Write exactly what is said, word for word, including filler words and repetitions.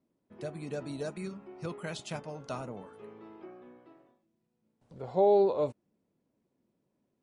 w w w dot hillcrest chapel dot org. The whole of